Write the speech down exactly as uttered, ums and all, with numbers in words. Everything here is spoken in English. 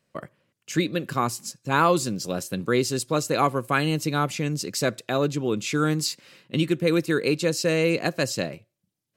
Treatment costs thousands less than braces, plus they offer financing options, accept eligible insurance, and you could pay with your H S A, F S A.